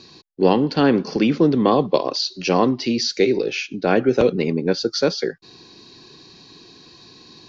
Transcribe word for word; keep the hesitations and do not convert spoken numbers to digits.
Longtime Cleveland mob boss John T. Scalish died without naming a successor.